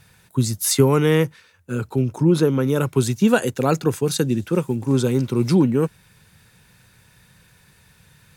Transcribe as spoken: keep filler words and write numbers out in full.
acquisizione eh, conclusa in maniera positiva e tra l'altro forse addirittura conclusa entro giugno.